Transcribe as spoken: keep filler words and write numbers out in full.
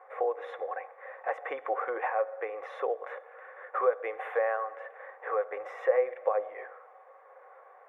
for this morning as people who have been sought, who have been found, who have been saved by you.